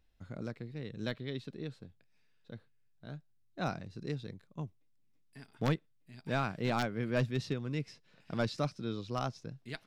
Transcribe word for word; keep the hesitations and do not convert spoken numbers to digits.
Lekker Ree. Lekker Ree is het eerste. Zeg. Hè? Ja, is het eerste, denk ik. Oh. Ja. Mooi. Ja, ja, ja wij, wij wisten helemaal niks. En wij starten dus als laatste. Ja.